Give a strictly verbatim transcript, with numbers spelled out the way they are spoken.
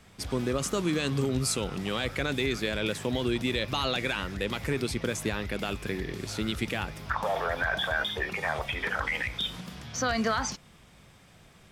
Rispondeva: sto vivendo un sogno. È canadese, era il suo modo di dire balla grande, ma credo si presti anche ad altri significati. So in the last